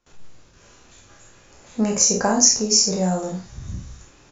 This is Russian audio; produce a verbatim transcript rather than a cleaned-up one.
мексиканские сериалы